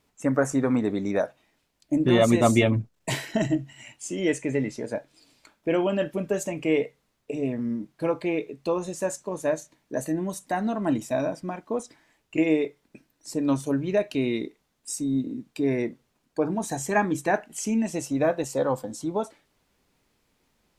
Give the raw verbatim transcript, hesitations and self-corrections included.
Siempre ha sido mi debilidad. Sí, a mí Entonces, también. sí, es que es deliciosa. Pero bueno, el punto está en que em, creo que todas esas cosas las tenemos tan normalizadas, Marcos, que se nos olvida que, sí, que podemos hacer amistad sin necesidad de ser ofensivos.